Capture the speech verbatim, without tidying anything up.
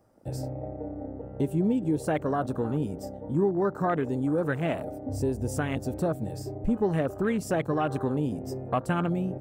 If you meet your psychological needs, you will work harder than you ever have, says the Science of Toughness. People have three psychological needs: autonomy,